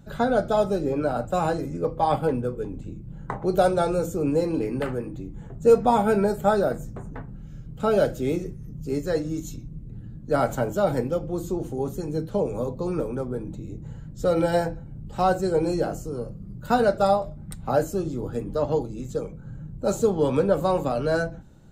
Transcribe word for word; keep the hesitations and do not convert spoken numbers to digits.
开了刀的人啊，他还有一个疤痕的问题，不单单的是年龄的问题。这个疤痕呢，它要它要结结在一起，呀，产生很多不舒服，甚至痛和功能的问题。所以呢，他这个呢也是开了刀，还是有很多后遗症。但是我们的方法呢，